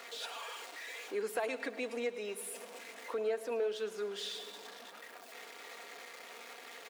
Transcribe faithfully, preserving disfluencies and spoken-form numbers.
E usei o que a Bíblia disse: conhece o meu Jesus.